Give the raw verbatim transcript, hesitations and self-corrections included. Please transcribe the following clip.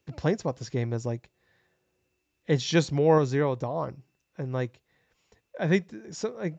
complaints about this game is like it's just more Zero Dawn, and like I think so like